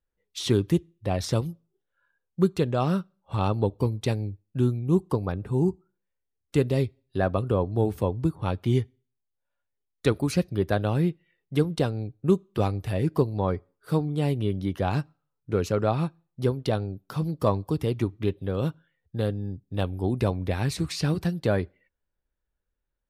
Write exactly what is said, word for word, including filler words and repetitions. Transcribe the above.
Sự tích đã sống. Bức tranh đó họa một con trăng đương nuốt con mãnh thú. Trên đây là bản đồ mô phỏng bức họa kia. Trong cuốn sách người ta nói giống trăng nuốt toàn thể con mồi, không nhai nghiền gì cả. Rồi sau đó giống trăng không còn có thể rụt rịch nữa, nên nằm ngủ ròng rã suốt sáu tháng trời.